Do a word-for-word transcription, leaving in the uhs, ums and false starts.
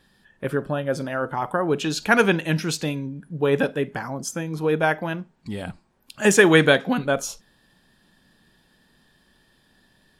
if you're playing as an Aarakocra, which is kind of an interesting way that they balance things way back when. Yeah. I say way back when, that's...